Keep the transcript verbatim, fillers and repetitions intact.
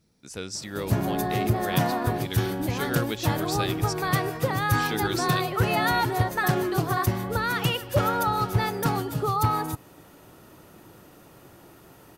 It says zero point eight grams per liter sugar, which you were saying is sugar is in.